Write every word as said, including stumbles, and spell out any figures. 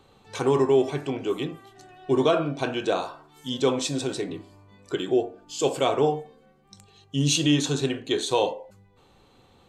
단오르로 활동적인 오르간 반주자 이정신 선생님, 그리고 소프라노 이신희 선생님께서